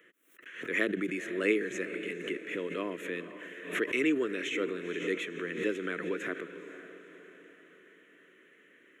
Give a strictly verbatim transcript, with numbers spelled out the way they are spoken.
There had to be these layers that began to get peeled off. And for anyone that's struggling with addiction, Brent, it doesn't matter what type of